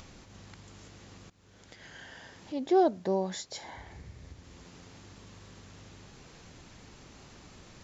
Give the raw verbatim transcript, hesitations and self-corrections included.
идет дождь